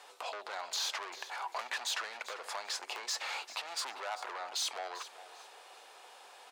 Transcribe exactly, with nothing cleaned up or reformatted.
pull down straight, unconstrained by the flanks of the case, you can easily wrap it around a smaller